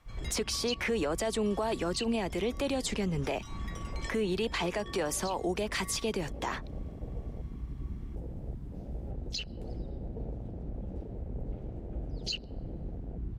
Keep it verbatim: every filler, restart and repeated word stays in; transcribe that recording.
즉시 그 여자종과 여종의 아들을 때려 죽였는데 그 일이 발각되어서 옥에 갇히게 되었다.